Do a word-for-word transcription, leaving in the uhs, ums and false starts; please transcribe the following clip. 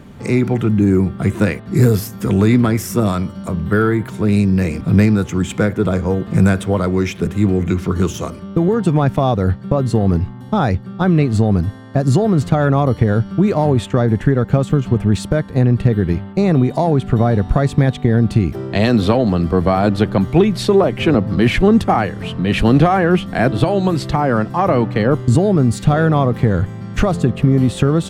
able to do, I think, is to leave my son a very clean name, a name that's respected, I hope, and that's what I wish that he will do for his son. The words of my father, Bud Zolman. Hi, I'm Nate Zolman. At Zolman's Tire and Auto Care, we always strive to treat our customers with respect and integrity, and we always provide a price match guarantee. And Zolman provides a complete selection of Michelin tires. Michelin tires at Zolman's Tire and Auto Care. Zolman's Tire and Auto Care. Trusted community service